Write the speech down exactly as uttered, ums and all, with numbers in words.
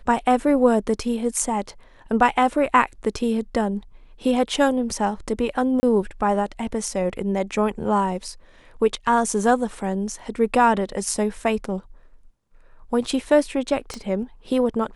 By every word that he had said, and by every act that he had done, he had shown himself to be unmoved by that episode in their joint lives, which Alice's other friends had regarded as so fatal. When she first rejected him, he would not